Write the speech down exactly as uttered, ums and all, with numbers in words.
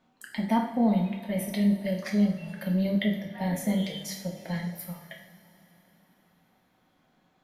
At that point, President Bill Clinton commuted the sentence for ban fraud.